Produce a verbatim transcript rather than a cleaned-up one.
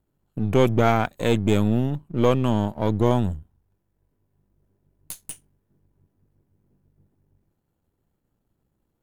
dọ́gba ẹgbẹ̀rún lọ́nà ọgọ́rùn-ún.